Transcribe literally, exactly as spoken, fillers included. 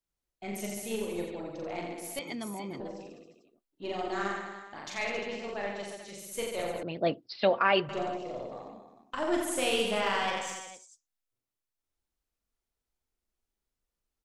and to see what you're going through and sit in the moment with you. You know, not not try to make me feel better, just just sit there with me, like so I don't feel alone. I would say that